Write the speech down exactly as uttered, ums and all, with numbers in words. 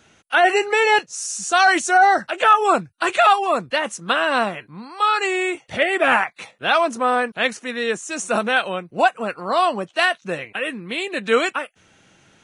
I didn't mean it! Sorry, sir! I got one! I got one! That's mine! Money! Payback! That one's mine. Thanks for the assist on that one. What went wrong with that thing? I didn't mean to do it. I...